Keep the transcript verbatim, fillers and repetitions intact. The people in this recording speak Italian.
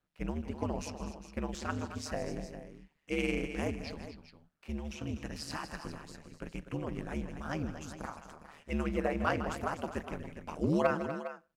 che non ti conoscono, che non sanno chi sei, e peggio, che non sono interessate a quello che sei, perché tu non gliel'hai mai mostrato, e non gliel'hai mai mostrato perché avevi paura